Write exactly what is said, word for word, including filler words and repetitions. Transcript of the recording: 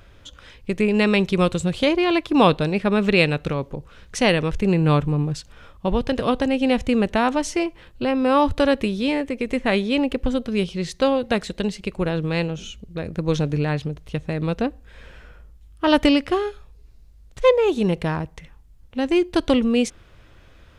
Γιατί ναι, μεν κοιμόταν στο χέρι, αλλά κοιμόταν. Είχαμε βρει έναν τρόπο. Ξέραμε, αυτή είναι η νόρμα μας. Οπότε όταν έγινε αυτή η μετάβαση, λέμε, όχι τώρα τι γίνεται και τι θα γίνει και πώς θα το διαχειριστώ. Εντάξει, όταν είσαι και κουρασμένος, δεν μπορείς να αντιλάζεις με τέτοια θέματα. Αλλά τελικά δεν έγινε κάτι. Δηλαδή το τολμήσαμε.